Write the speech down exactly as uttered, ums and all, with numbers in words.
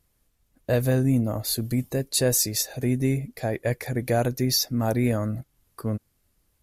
Evelino subite ĉesis ridi kaj ekrigardis Marion kun